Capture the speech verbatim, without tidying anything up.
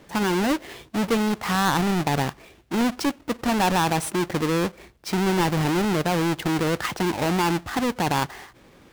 상황을 유대인이 다 아는 바라 일찍부터 나를 알았으니 그들을 질문하려 하는 내가 우리 종교의 가장 엄한 팔을 따라